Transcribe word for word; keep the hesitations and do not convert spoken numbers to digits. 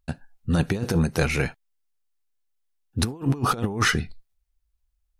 на пятом этаже. Двор был хороший.